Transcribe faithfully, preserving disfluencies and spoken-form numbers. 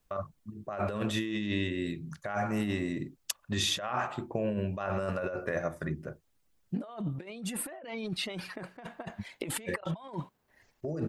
Empadão de carne de charque com banana da terra frita. Não, bem diferente, hein? E fica bom? Pô,